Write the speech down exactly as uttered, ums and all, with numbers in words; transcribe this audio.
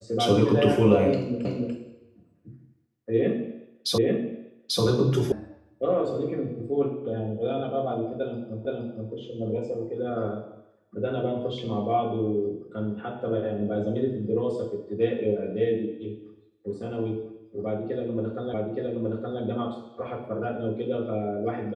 صديق الطفولة يعني. إيه؟ ص صديق الطفو آه، صديقي من الطفولة يعني بدأنا بقى بعد كده لمّا بدأنا نخش المدرسة وكده، بدأنا بقى نخش مع بعض وكان حتى بقى يعني بقى زميلي في الدراسة في ابتدائي وإعدادي وثانوي، وبعد كده لمّا دخلنا بعد كده لمّا دخلنا الجامعة بصراحة اتفرّقنا وكده، فالواحد